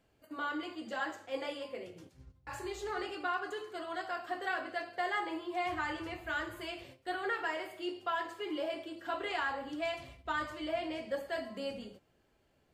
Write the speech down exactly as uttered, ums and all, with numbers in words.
इस मामले की जांच एन आई ए करेगी। वैक्सीनेशन होने के बावजूद कोरोना का खतरा अभी तक टला नहीं है। हाल ही में फ्रांस से कोरोना वायरस की पांचवी लहर की खबरें आ रही है। पांचवी लहर ने दस्तक दे दी।